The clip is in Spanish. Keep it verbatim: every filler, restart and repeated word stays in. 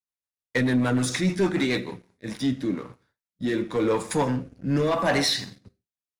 En el manuscrito griego, el título y el colofón no aparecen.